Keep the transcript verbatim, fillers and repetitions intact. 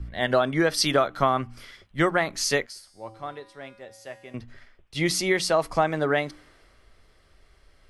And on U F C dot com, you're ranked sixth, while Condit's ranked at second. Do you see yourself climbing the ranks?